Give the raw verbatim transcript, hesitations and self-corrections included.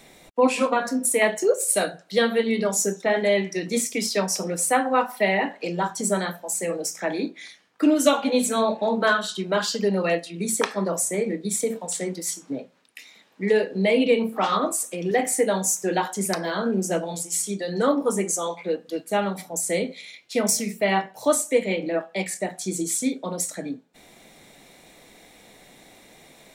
Bonjour à toutes et à tous, bienvenue dans ce panel de discussion sur le savoir-faire et l'artisanat français en Australie que nous organisons en marge du marché de Noël du lycée Condorcet, le lycée français de Sydney. Le Made in France et l'excellence de l'artisanat, nous avons ici de nombreux exemples de talents français qui ont su faire prospérer leur expertise ici en Australie.